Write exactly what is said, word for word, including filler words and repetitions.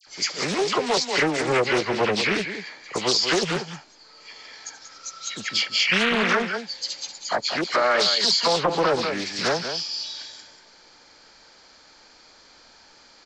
Nunca mostrei o vereador do Morumbi pra vocês, né? né? Aqui tá a instituição do Morumbi, né?